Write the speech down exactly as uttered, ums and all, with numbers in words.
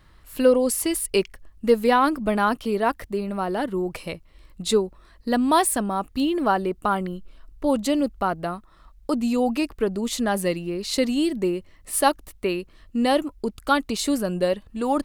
ਫਲੋਰੋਸਿਸ ਇੱਕ ਦਿਵਯਾਂਗ ਬਣਾ ਕੇ ਰੱਖ ਦੇਣ ਵਾਲਾ ਰੋਗ ਹੈ ਜੋ ਲੰਮਾ ਸਮਾਂ ਪੀਣ ਵਾਲੇ ਪਾਣੀ, ਭੋਜਨ ਉਤਪਾਦਾਂ, ਉਦਯੋਗਿਕ ਪ੍ਰਦੂਸ਼ਣਾਂ ਜ਼ਰੀਏ ਸਰੀਰ ਦੇ ਸਖ਼ਤ ਤੇ ਨਰਮ ਊਤਕਾਂ ਟਿਸ਼ੂਜ਼ ਅੰਦਰ ਲੋੜ